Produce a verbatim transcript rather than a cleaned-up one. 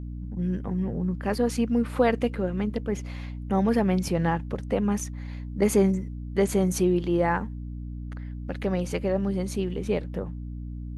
Un, un- un caso así muy fuerte que obviamente pues no vamos a mencionar por temas de, sen- de sensibilidad, porque me dice que eres muy sensible, ¿cierto?